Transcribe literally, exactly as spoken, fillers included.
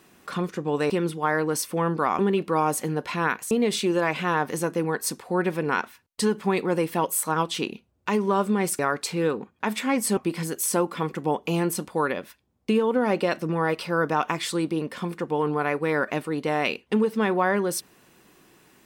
comfortable. They Kim's wireless form bra. So many bras in the past. The main issue that I have is that they weren't supportive enough to the point where they felt slouchy. I love my S C R too. I've tried so because it's so comfortable and supportive. The older I get, the more I care about actually being comfortable in what I wear every day. And with my wireless